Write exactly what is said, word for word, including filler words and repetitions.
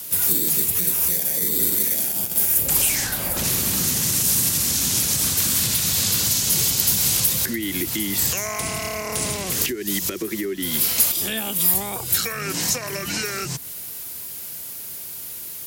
Quill is Johnny Babrioli. Crève ça la mienne.